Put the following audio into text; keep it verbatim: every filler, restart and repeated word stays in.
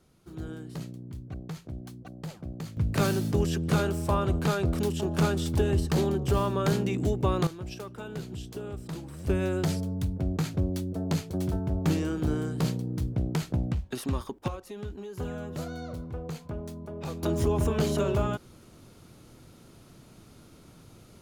Keine Dusche, keine Fahne, kein Knutschen, kein Stich. Ohne Drama in die U-Bahn, an meinem Stock kein Lippenstift. Du fehlst mir nicht. Ich mache Party mit mir selbst, hab den Floor für mich allein.